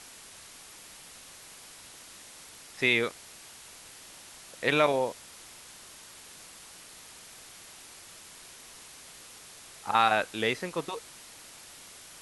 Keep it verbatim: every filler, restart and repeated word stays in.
Sí, es la voz. Ah, le dicen cotu.